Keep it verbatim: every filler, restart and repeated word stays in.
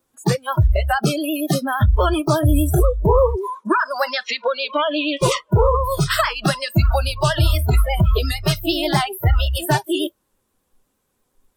When you better believe in my bunny police. Run when you see bunny police. Hide when you see bunny police. Me say it make me feel like semi is a thief.